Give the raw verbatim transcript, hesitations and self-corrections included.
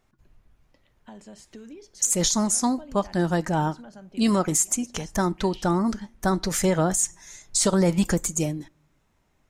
Ses chansons portent un regard humoristique, tantôt tendre, tantôt féroce, sur la vie quotidienne.